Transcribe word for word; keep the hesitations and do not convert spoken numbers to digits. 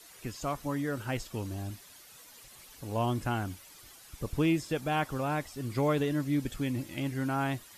his sophomore year in high school, man. A long time. But please sit back, relax, enjoy the interview between Andrew and I.